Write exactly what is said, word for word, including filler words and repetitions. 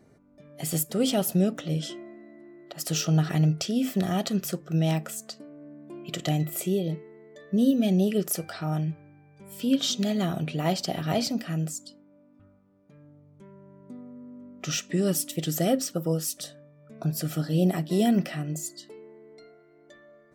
Es ist durchaus möglich, dass du schon nach einem tiefen Atemzug bemerkst, wie du dein Ziel, nie mehr Nägel zu kauen, viel schneller und leichter erreichen kannst. Du spürst, wie du selbstbewusst und souverän agieren kannst.